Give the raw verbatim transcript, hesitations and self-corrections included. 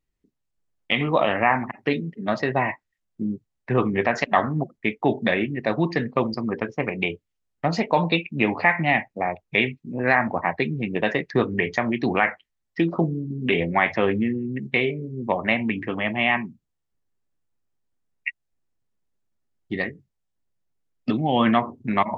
Em cứ gọi là ram hoạt tĩnh thì nó sẽ ra. Ừ, thường người ta sẽ đóng một cái cục đấy, người ta hút chân không xong người ta sẽ phải để. Nó sẽ có một cái điều khác nha, là cái ram của Hà Tĩnh thì người ta sẽ thường để trong cái tủ lạnh, chứ không để ngoài trời như những cái vỏ nem bình thường mà em hay ăn. Thì đấy, đúng rồi, nó nó